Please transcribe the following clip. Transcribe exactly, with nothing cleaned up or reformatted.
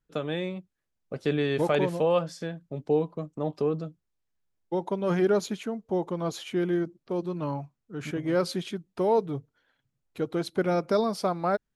também. Aquele Boku Fire no, Force, um pouco, não todo. Boku no Hero eu assisti um pouco, eu não assisti ele todo não. Eu cheguei a Uhum. assistir todo, que eu tô esperando até lançar mais.